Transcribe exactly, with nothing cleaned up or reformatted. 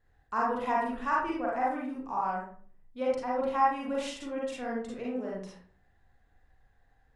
I would have you happy wherever you are, yet I would have you wish to return to England.